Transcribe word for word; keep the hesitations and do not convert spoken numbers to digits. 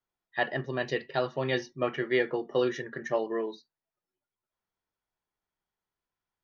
had implemented California's motor vehicle pollution control rules.